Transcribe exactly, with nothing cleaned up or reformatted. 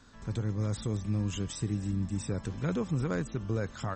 которая была создана уже в середине десятых годов, называется Black Heart.